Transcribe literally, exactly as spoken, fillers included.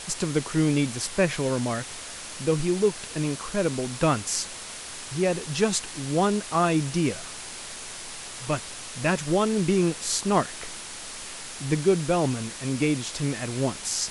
The rest of the crew needs a special remark, though he looked an incredible dunce. He had just one idea, but that one being snark. The good bellman engaged him at once.